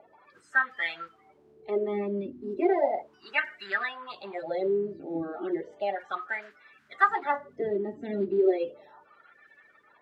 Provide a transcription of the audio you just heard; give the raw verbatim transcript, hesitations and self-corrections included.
something, and then you get a you get a feeling in your limbs or on your skin or something. It doesn't have to necessarily be like